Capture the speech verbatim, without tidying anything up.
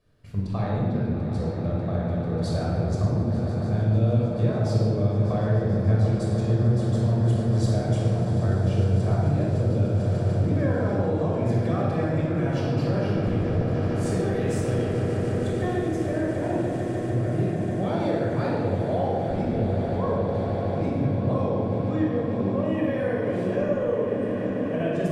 from Thailand, and he's opened up by a member of staff at his home. And uh, yeah, so uh, fire and hazardous materials responders were dispatched. The fire shouldn't have happened yet, but uh, we bear all along. He's a goddamn international treasure, people. Seriously. Too bad he's there again. Why are I don't know all people in the world? Leave him alone. Leave him alone.